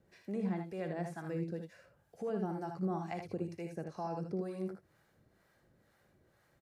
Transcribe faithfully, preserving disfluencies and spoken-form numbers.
Néhány példa eszembe jut, hogy hol vannak ma egykor itt végzett hallgatóink.